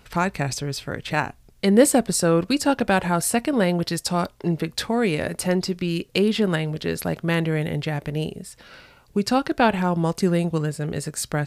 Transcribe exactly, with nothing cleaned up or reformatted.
podcasters for a chat. In this episode, we talk about how second languages taught in Victoria tend to be Asian languages like Mandarin and Japanese. We talk about how multilingualism is expressed